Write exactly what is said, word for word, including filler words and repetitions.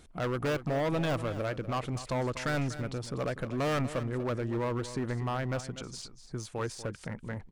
I regret more than ever that I did not install a transmitter so that I could learn from you whether you are receiving my messages, his voice said faintly.